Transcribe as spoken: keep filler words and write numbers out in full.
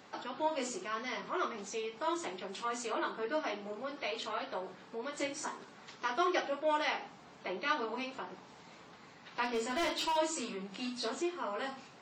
咗波嘅時間咧，可能平時當成場賽事，可能佢都係悶悶地坐喺度，冇乜精神。但當入咗波咧，突然間會好興奮。但其實咧，賽事完結咗之後咧，